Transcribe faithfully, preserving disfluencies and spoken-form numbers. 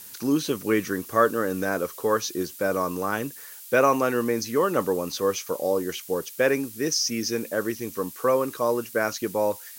exclusive wagering partner, and that, of course, is BetOnline. BetOnline remains your number one source for all your sports betting this season. Everything from pro and college basketball,